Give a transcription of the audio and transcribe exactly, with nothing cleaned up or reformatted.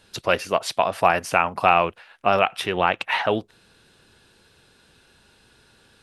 to places like Spotify and SoundCloud are actually like help